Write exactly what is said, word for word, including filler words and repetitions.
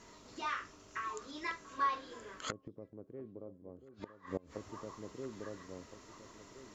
Я Алина Марина. Хочу посмотреть брат два. Хочу посмотреть брат два. Хочу посмотреть.